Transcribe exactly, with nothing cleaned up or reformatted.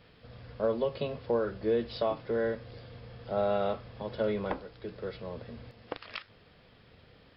are looking for good software, uh, I'll tell you my good personal opinion.